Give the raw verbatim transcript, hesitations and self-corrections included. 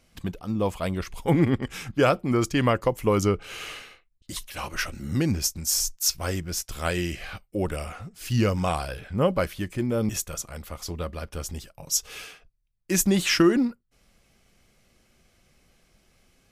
mit Anlauf reingesprungen. Wir hatten das Thema Kopfläuse, ich glaube schon mindestens zwei bis drei oder viermal. Ne? Bei vier Kindern ist das einfach so, da bleibt das nicht aus. Ist nicht schön,